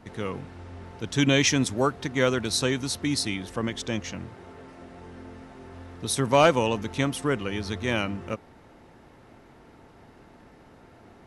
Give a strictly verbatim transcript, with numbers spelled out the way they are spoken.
The two nations worked together to save the species from extinction. The survival of the Kemp's Ridley is again a